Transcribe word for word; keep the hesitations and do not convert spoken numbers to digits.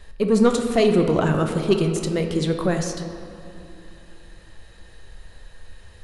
It was not a favourable hour for Higgins to make his request.